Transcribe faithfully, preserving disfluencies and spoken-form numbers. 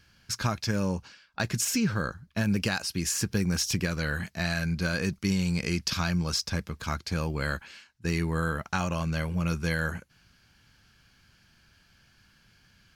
This cocktail, I could see her and the Gatsby sipping this together, and uh, it being a timeless type of cocktail where they were out on their one of their